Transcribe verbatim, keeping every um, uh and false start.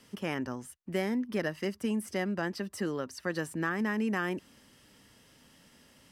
candles. Then get a fifteen stem bunch of tulips for just nine ninety-nine.